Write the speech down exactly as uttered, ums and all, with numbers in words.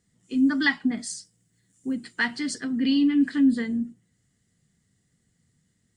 in the blackness, with patches of green and crimson.